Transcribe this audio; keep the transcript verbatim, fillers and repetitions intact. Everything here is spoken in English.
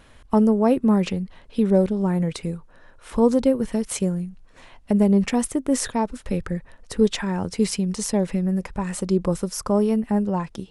On the white margin, he wrote a line or two, folded it without sealing, and then entrusted this scrap of paper to a child who seemed to serve him in the capacity both of scullion and lackey.